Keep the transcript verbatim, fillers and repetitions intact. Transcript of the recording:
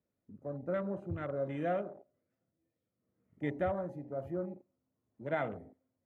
encontramos una realidad que estaba en situación grave.